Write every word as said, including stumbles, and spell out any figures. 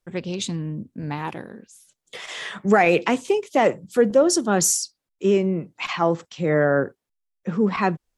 certification matters. Right. I think that for those of us in healthcare who have